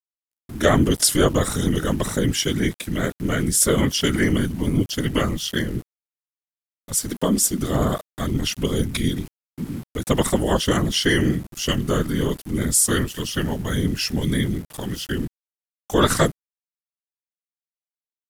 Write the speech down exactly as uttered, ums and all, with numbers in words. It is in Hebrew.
גם בצפייה באחרים וגם בחיים שלי, כי מה, מהניסיון שלי, מההתבוננות שלי באנשים, עשיתי פעם סדרה על משברי גיל. הייתה בחבורה של אנשים שעמדה להיות בני עשרים, שלושים, ארבעים, שמונים, חמישים. כל אחד